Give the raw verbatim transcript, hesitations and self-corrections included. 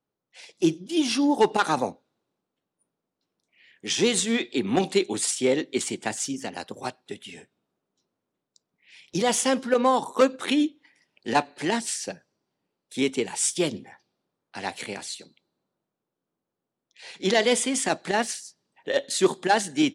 Et dix jours auparavant, Jésus est monté au ciel et s'est assis à la droite de Dieu. Il a simplement repris la place qui était la sienne à la création. Il a laissé sa place, sur place des